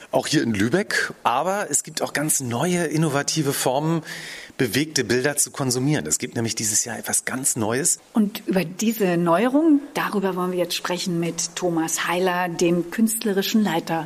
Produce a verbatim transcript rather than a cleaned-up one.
Auch hier in Lübeck, aber es gibt auch ganz neue, innovative Formen, bewegte Bilder zu konsumieren. Es gibt nämlich dieses Jahr etwas ganz Neues. Und über diese Neuerung, darüber wollen wir jetzt sprechen mit Thomas Heiler, dem künstlerischen Leiter